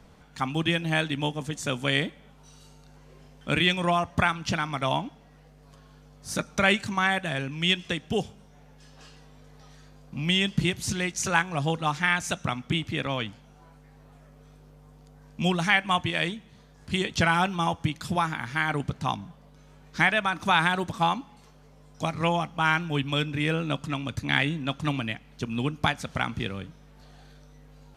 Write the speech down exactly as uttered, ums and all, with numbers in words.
Cambodian Health Demographic Survey រៀងរាល់fiveឆ្នាំម្ដងស្ត្រីខ្មែរដែលមានតៃពោះមានភាពស្លេកស្លាំងរហូតដល់fifty-seven percent មូលហេតុមកពីអីភាគច្រើនមកពីខ្វះអាហារូបត្ថម្ភហេតុអីបានខ្វះអាហារូបត្ថម្ភគាត់រកអត់បានone thousandរៀលនៅក្នុងមួយថ្ងៃនៅក្នុងម្នាក់ចំនួនeighty-five percent